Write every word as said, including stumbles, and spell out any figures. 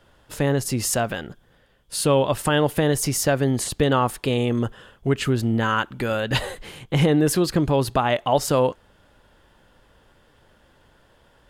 Fantasy seven. So a Final Fantasy seven spin-off game, which was not good. And this was composed by also